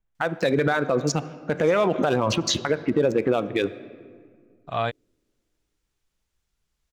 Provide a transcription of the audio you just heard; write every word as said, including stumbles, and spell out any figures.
حابب التجربه يعني تخصصها كانت تجربه مختلفه، ما شفتش حاجات كتيره زي كده قبل كده. اه